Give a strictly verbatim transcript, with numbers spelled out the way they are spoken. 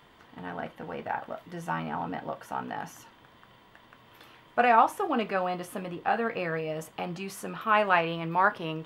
And I like the way that look, design element looks on this. But I also want to go into some of the other areas and do some highlighting and marking